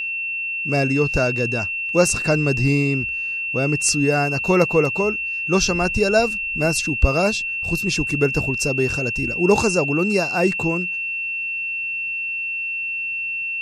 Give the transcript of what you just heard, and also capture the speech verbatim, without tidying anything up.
מעליות האגדה. הוא היה שחקן מדהים, הוא היה מצוין, הכל הכל הכל. לא שמעתי עליו מאז שהוא פרש, חוץ משהוא קיבל את החולצה בהיכל הטילה. הוא לא חזר, הוא לא נהיה אייקון